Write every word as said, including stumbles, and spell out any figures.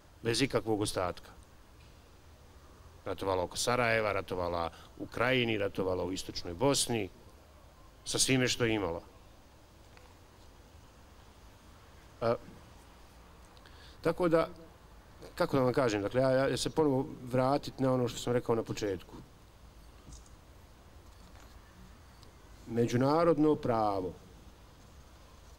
bez ikakvog ostatka. Ratovala oko Sarajeva, ratovala u Krajini, ratovala u Istočnoj Bosni, sa svime što je imala. Tako da, kako da vam kažem, dakle, ja se ponovo vratiti na ono što sam rekao na početku. Međunarodno pravo